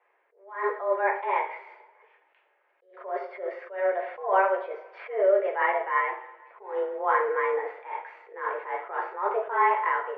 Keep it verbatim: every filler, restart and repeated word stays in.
one over x equals to square root of four, which is two divided by zero point one minus x. Now if I cross multiply, I'll be